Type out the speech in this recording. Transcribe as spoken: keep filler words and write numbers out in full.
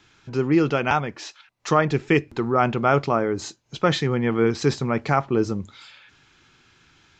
The real dynamics, trying to fit the random outliers, especially when you have a system like capitalism,